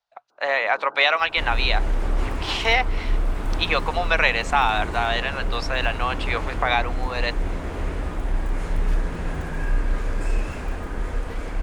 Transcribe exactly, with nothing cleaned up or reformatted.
eh, atropellaron a alguien en la vía. ¿Qué? Y yo como me regresaba, ¿verdad? Eran las doce de la noche y yo fui a pagar un Uber.